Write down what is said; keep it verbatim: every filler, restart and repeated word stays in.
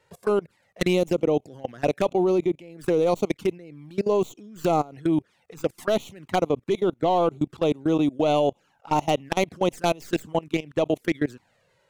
Stanford, and he ends up at Oklahoma. Had a couple really good games there. They also have a kid named Milos Uzan, who is a freshman, kind of a bigger guard who played really well. Uh, had nine points, nine assists, one game, double figures